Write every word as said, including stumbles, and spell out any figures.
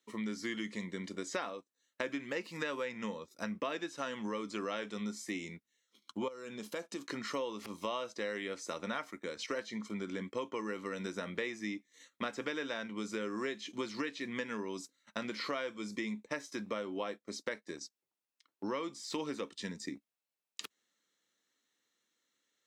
from the Zulu kingdom to the south had been making their way north, and by the time Rhodes arrived on the scene, were in effective control of a vast area of southern Africa, stretching from the Limpopo River and the Zambezi. Matabeleland was a rich was rich in minerals, and the tribe was being pestered by white prospectors. Rhodes saw his opportunity.